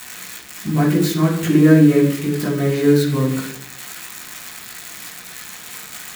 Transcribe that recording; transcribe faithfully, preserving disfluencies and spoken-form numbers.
but it's not clear yet if the measures work.